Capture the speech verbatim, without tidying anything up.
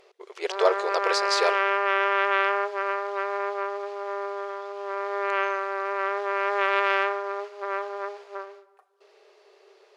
virtual que una presencial.